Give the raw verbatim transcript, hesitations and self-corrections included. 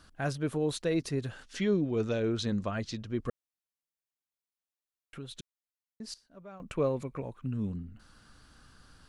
As before stated, few were those invited to be present. It was about twelve o'clock noon.